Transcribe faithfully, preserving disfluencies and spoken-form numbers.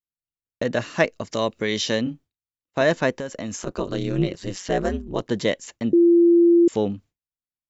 At the height of the operation, firefighters encircled the units with seven water jets and foam.